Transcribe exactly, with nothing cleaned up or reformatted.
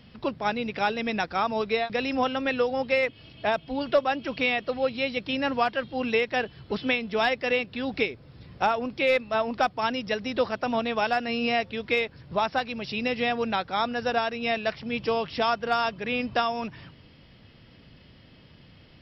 बिल्कुल पानी निकालने में नाकाम हो गया। गली मोहल्लों में लोगों के पूल तो बन चुके हैं, तो वो ये यकीनन वाटर पूल लेकर उसमें एंजॉय करें, क्योंकि उनके उनका पानी जल्दी तो ख़त्म होने वाला नहीं है, क्योंकि वासा की मशीनें जो हैं वो नाकाम नज़र आ रही हैं। लक्ष्मी चौक, शादरा, ग्रीन टाउन,